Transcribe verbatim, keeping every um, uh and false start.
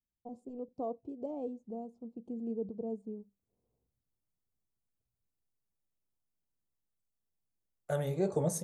Assim, no top dez das fanfics lidas do Brasil. Amiga, como assim?